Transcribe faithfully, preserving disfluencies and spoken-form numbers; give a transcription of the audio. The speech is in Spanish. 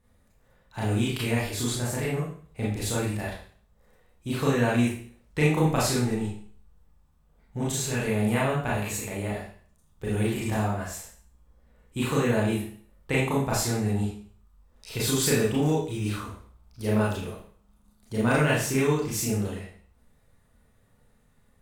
Al oír que era Jesús Nazareno, empezó a gritar: «Hijo de David, ten compasión de mí». Muchos le regañaban para que se callara, pero él gritaba más: «Hijo de David, ten compasión de mí». Jesús se detuvo y dijo: «Llamadlo». Llamaron al ciego diciéndole: